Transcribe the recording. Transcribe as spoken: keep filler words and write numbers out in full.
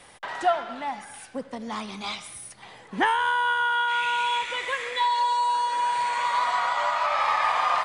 Don't mess with the lioness. No!